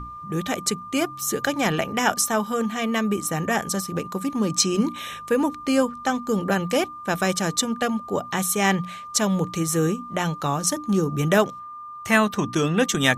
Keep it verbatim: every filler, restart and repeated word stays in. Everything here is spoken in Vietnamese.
Đối thoại trực tiếp giữa các nhà lãnh đạo sau hơn hai năm bị gián đoạn do dịch bệnh covid mười chín với mục tiêu tăng cường đoàn kết và vai trò trung tâm của a sê an trong một thế giới đang có rất nhiều biến động. Theo Thủ tướng nước chủ nhà